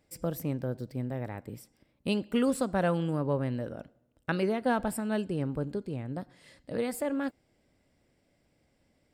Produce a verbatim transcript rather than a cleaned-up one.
diez por ciento de tu tienda gratis, incluso para un nuevo vendedor. A medida que va pasando el tiempo en tu tienda, debería ser más